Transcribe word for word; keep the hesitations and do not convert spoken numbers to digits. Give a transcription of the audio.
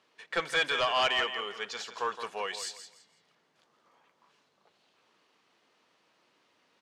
Comes into the audio booth and just records the voice.